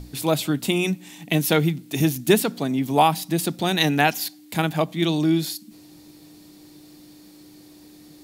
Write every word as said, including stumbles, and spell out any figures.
There's less routine. And so he, his discipline, you've lost discipline, and that's kind of helped you to lose